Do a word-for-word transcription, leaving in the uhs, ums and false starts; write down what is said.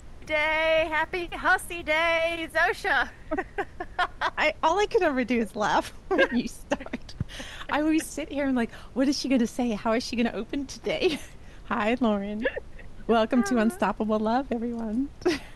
day, happy hussy day, Zosha. I all I could ever do is laugh when you start. I always sit here and like, what is she going to say? How is she going to open today? Hi, Lauren. Welcome to Unstoppable Love, everyone.